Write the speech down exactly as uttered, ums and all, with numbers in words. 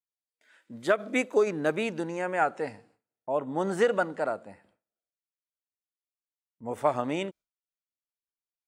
جب بھی کوئی نبی دنیا میں آتے ہیں اور منذر بن کر آتے ہیں، مفہمین